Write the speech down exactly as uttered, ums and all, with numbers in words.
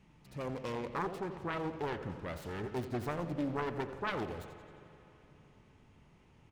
ten A ultra-quiet air compressor is designed to be one of the quietest